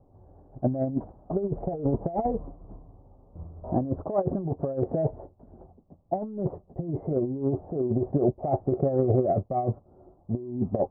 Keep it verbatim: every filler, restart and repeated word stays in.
and then these cable ties, and it's quite a simple process. On this piece here you will see this little plastic area here above the box